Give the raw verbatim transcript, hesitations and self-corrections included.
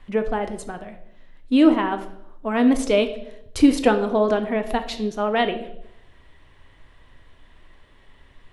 replied his mother. You have, or I mistake, too strong a hold on her affections already.